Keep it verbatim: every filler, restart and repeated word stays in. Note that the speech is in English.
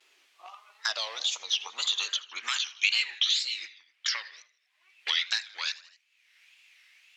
Had our instruments permitted it, we might have been able to see trouble way back when.